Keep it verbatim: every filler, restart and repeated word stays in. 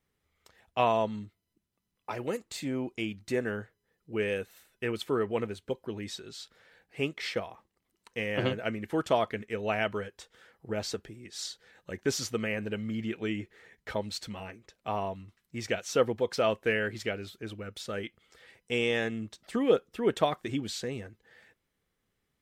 Um, I went to a dinner with, it was for one of his book releases, Hank Shaw. And mm-hmm. I mean, if we're talking elaborate recipes, like this is the man that immediately comes to mind. Um, he's got several books out there. He's got his, his website. And through a, through a talk that he was saying,